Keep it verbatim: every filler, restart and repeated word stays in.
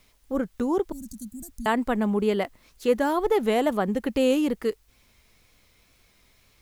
ஒரு டூர் போறதுக்கு கூட பிளான் பண்ண முடியல. ஏதாவது வேல வந்துகிட்டே இருக்கு.